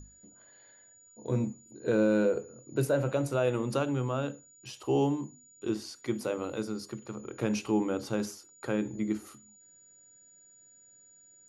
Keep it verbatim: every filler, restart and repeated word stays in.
Und äh, bist einfach ganz alleine. Und sagen wir mal, Strom, es gibt's einfach, also es gibt keinen Strom mehr. Das heißt, kein, die, Gef-